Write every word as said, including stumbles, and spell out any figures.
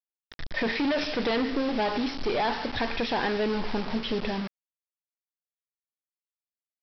Für viele Studenten war dies die erste praktische Anwendung von Computern.